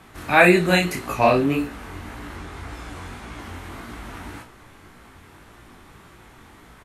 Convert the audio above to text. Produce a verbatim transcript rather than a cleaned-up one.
Are you going to call me?